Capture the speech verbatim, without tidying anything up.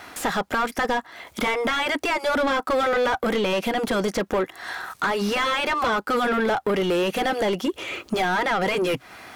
സഹപ്രവർത്തക രണ്ടായിരത്തി അഞ്ഞൂറ് വാക്കുകളുള്ള ഒരു ലേഖനം ചോദിച്ചപ്പോൾ അയ്യായിരം വാക്കുകളുള്ള ഒരു ലേഖനം നൽകി ഞാൻ അവരെ ഞെട്ടി.